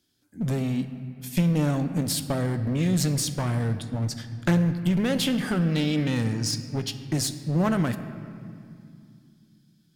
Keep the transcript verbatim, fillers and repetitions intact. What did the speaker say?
the female-inspired, muse-inspired ones. And you mentioned Her Name Is, which is one of my